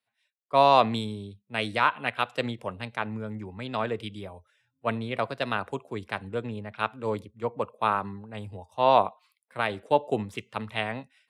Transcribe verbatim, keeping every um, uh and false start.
ก็มีนัยยะนะครับจะมีผลทางการเมืองอยู่ไม่น้อยเลยทีเดียววันนี้เราก็จะมาพูดคุยกันเรื่องนี้นะครับโดยหยิบยกบทความในหัวข้อใครควบคุมสิทธิทำแท้ง